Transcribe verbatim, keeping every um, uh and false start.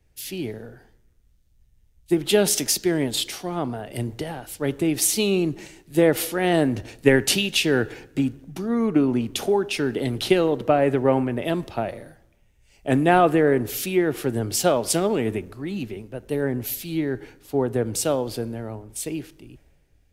fear. They've just experienced trauma and death, right? They've seen their friend, their teacher, be brutally tortured and killed by the Roman Empire. And now they're in fear for themselves. Not only are they grieving, but they're in fear for themselves and their own safety.